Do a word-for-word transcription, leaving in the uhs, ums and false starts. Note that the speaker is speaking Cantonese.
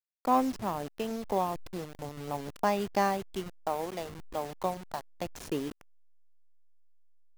剛才經過屯門龍輝街，見到你老公等的士